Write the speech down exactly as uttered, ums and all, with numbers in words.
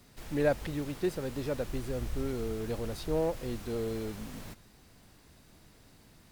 Mais la priorité, ça va être déjà d'apaiser un peu euh, les relations et de